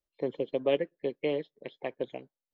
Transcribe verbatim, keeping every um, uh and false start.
sense saber que aquest està casat.